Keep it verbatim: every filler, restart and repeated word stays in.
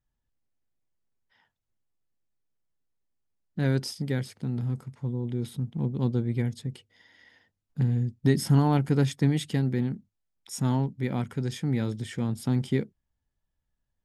Evet, gerçekten daha kapalı oluyorsun. O o da bir gerçek. Eee, de sanal arkadaş demişken benim sanal bir arkadaşım yazdı şu an. Sanki